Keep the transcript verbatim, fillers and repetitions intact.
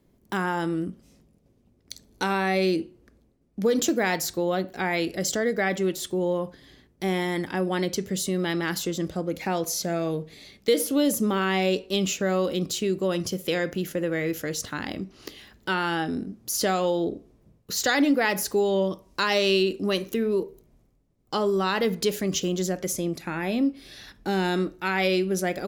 um, I went to grad school. I, I, I started graduate school and I wanted to pursue my master's in public health. So this was my intro into going to therapy for the very first time. Um, so starting grad school, I went through a lot of different changes at the same time. Um, I was like,